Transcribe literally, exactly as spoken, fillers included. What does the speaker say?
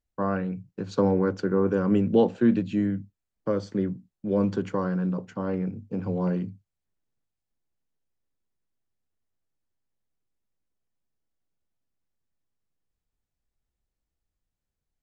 trying if someone were to go there? I mean, what food did you personally want to try and end up trying in, in Hawaii?